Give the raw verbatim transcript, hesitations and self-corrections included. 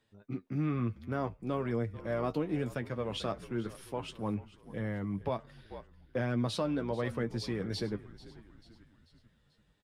No, not really. Um, I don't even think I've ever sat through the first one. Um, but uh, my son and my wife went to see it, and they said it